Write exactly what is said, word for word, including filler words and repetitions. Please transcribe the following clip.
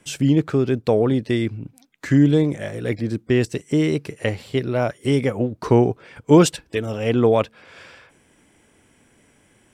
Svinekød det er en dårlig idé. Kylling er heller ikke lige det bedste. Æg er heller ikke ok. Ost, det er noget rigtig lort.